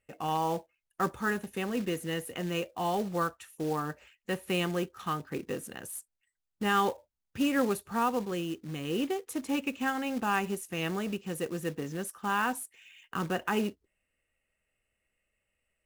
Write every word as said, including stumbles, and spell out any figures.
all are part of the family business, and they all worked for the family concrete business. Now, Peter was probably made to take accounting by his family because it was a business class, uh, but I